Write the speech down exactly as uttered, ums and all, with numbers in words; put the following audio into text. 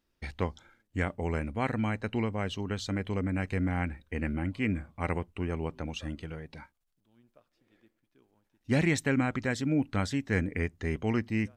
ja olen varma, että tulevaisuudessa me tulemme näkemään enemmänkin arvottuja luottamushenkilöitä. Järjestelmää pitäisi muuttaa siten, ettei politiikka